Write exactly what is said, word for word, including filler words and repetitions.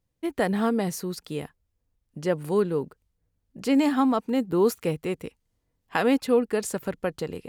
نے تنہا محسوس کیا جب وہ لوگ جنہیں ہم اپنے دوست کہتے تھے ہمیں چھوڑ کر سفر پر چلے گئے۔